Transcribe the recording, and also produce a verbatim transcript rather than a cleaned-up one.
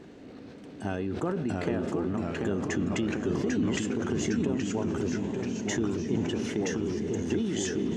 Uh, you've got to be uh, careful not to go too deep with these because you don't want them to interfere with these.